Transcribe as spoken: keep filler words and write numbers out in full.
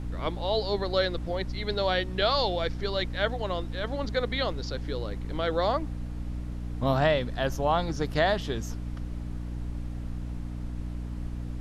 I'm all overlaying the points, even though I know I feel like everyone on everyone's gonna be on this. I feel like. Am I wrong? Well, hey, as long as it cashes.